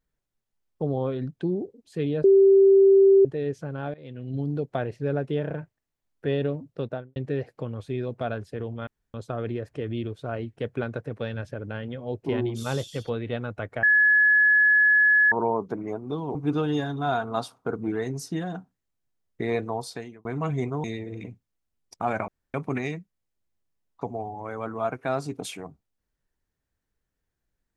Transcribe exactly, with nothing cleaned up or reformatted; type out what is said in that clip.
Como el tú serías de esa nave en un mundo parecido a la Tierra, pero totalmente desconocido para el ser humano. No sabrías qué virus hay, qué plantas te pueden hacer daño o qué animales te podrían atacar. Pero teniendo un poquito ya en la, en la supervivencia, que no sé, yo me imagino que, a ver, voy a poner como evaluar cada situación.